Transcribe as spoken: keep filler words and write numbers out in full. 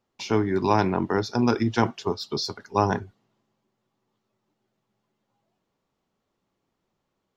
show you line numbers and let you jump to a specific line.